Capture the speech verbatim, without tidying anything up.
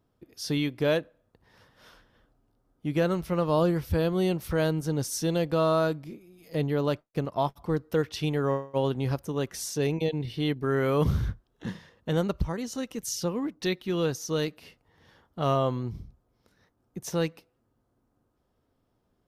So you get you get in front of all your family and friends in a synagogue, and you're like an awkward thirteen-year-old, and you have to like sing in Hebrew. And then the party's like, it's so ridiculous. Like, um, it's like,